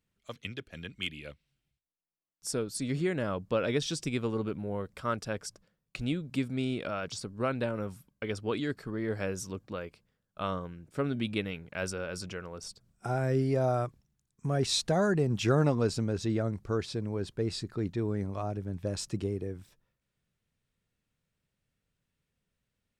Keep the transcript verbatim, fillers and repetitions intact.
of independent media. So so you're here now, but I guess just to give a little bit more context, can you give me uh, just a rundown of, I guess, what your career has looked like um, from the beginning as a as a journalist? I uh, my start in journalism as a young person was basically doing a lot of investigative